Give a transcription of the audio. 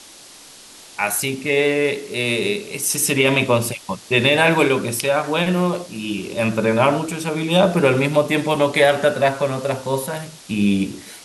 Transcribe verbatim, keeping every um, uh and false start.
Así que eh, ese sería mi consejo, tener algo en lo que seas bueno y entrenar mucho esa habilidad, pero al mismo tiempo no quedarte atrás con otras cosas y